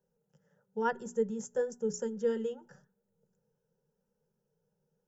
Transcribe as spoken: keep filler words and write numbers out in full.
What is the distance to Senja Link?